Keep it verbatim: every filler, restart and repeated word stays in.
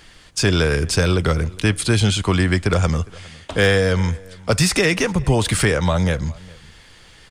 til, til alle, der gør det. Det, det synes jeg sgu lige er vigtigt at have med. Øhm, og de skal ikke hjem på påskeferie, mange af dem.